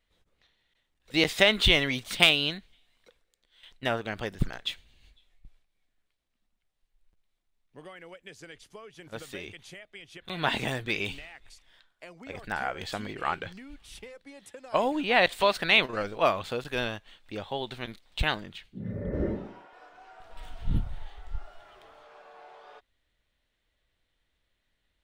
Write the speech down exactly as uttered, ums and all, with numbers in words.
The Ascension retain. No, they're going to play this match. We're going to witness an explosion for Let's the see. Championship. Who am I going to be? Next. And we like it's not obvious. I'm going to be Ronda. Oh, yeah, it's False Canadian as well, so it's going to be a whole different challenge.